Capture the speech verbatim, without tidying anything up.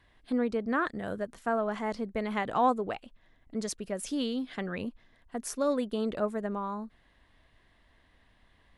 Henry did not know that the fellow ahead had been ahead all the way, and just because he, Henry, had slowly gained over them all,